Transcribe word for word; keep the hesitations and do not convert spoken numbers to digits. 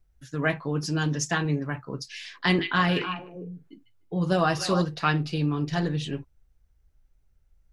the records and understanding the records. And I, although I saw the Time team on television,